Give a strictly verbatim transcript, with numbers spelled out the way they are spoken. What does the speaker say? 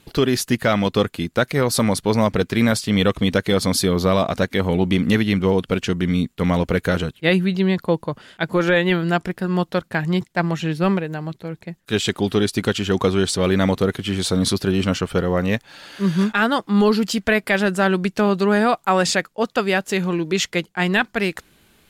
turistika a motorky. Takého som ho spoznal pred trinástimi rokmi, takého som si ho vzala a takého ľúbim. Nevidím dôvod, prečo by mi to malo prekážať. Ja ich vidím niekoľko. Akože, neviem, napríklad motorka, hneď tam môžeš zomrieť na motorke. Ešte kulturistika, čiže ukazuješ svaly na motorke, čiže sa nesústredíš na šoferovanie. Uh-huh. Áno, môžu ti prekážať záľuby toho druhého, ale však o to viacej ho ľúbiš, keď aj napriek